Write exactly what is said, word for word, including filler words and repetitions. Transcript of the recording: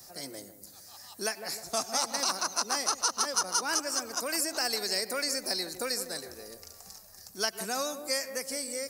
कहीं नहीं लग... नहीं, नहीं, नहीं नहीं भगवान के संग थोड़ी सी ताली बजाइए, थोड़ी सी ताली बजाइए, थोड़ी सी ताली बजाइए। लखनऊ के देखिए ये